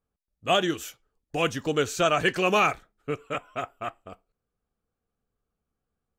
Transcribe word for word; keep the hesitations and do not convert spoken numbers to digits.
Darius, pode começar a reclamar.